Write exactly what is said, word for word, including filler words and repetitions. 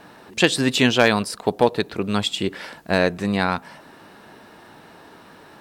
przezwyciężając kłopoty, trudności dnia